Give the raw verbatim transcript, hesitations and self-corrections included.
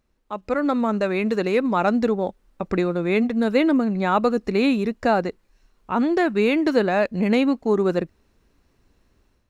அப்புறம் நம்ம அந்த வேண்டுதலையே மறந்துடுவோம். அப்படி ஒன்று வேண்டுனதே நம்ம ஞாபகத்திலேயே இருக்காது. அந்த வேண்டுதலை நினைவு கூறுவதற்கு